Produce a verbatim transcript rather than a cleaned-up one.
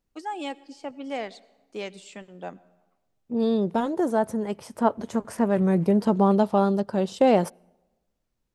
O yüzden yakışabilir diye düşündüm. Hmm, ben de zaten ekşi tatlı çok severim. Böyle gün tabağında falan da karışıyor ya.